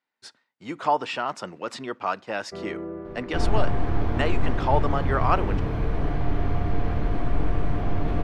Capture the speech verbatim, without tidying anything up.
You call the shots on what's in your podcast queue. And guess what? Now you can call them on your auto insurance.